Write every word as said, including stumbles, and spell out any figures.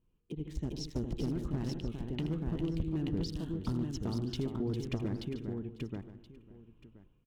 It accepts both Democratic and Republican members on its volunteer board of directors.